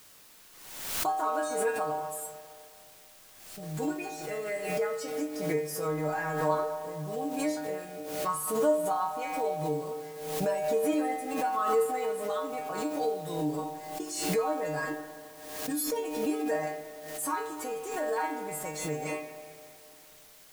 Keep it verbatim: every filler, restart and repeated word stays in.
Vatandaş ücret alamaz. Bunu bir e, gerçeklik gibi söylüyor Erdoğan. Bunun bir e, aslında zafiyet olduğunu, merkezi yönetimin de hanesine yazılan bir ayıp olduğunu hiç görmeden, üstelik bir de sanki tehdit eder gibi seçmeni